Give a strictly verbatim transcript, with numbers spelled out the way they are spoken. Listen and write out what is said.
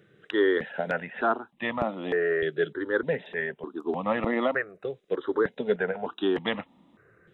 que analizar temas de, del primer mes, eh, porque como no hay reglamento, por supuesto que tenemos que ver